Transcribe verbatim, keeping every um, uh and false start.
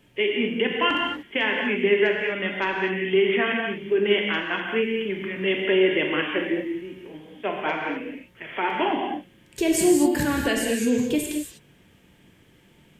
Et il dépend si les avions n'est pas venus. Les gens qui venaient en Afrique, qui venaient payer des marchandises, ils ne sont pas venus. C'est pas bon. Quelles sont vos craintes à ce jour? Qu'est-ce qui...